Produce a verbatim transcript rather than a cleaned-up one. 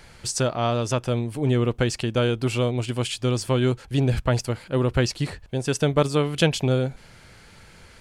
a zatem w Unii Europejskiej daje dużo możliwości do rozwoju w innych państwach europejskich, więc jestem bardzo wdzięczny